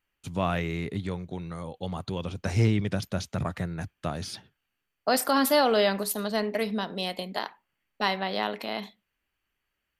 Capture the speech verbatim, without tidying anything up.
vai jonkun oma tuotos, että hei, mitäs tästä rakennettaisiin? Olisikohan se ollut jonkun semmoisen ryhmämietintäpäivän jälkeen?